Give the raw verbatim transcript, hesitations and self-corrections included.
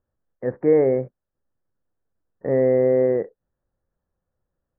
Es que eh,